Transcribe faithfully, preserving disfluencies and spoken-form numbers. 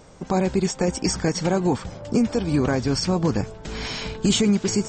Пора перестать искать врагов. Интервью «Радио Свобода». Еще не посетили